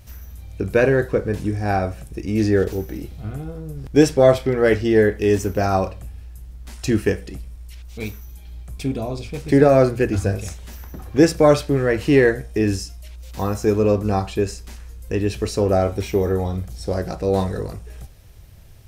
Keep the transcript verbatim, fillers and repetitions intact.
The better equipment you have, the easier it will be. Oh. This bar spoon right here is about two fifty. Wait, two dollars and fifty cents? two dollars and fifty cents. Oh, okay. This bar spoon right here is honestly a little obnoxious. They just were sold out of the shorter one, so I got the longer one.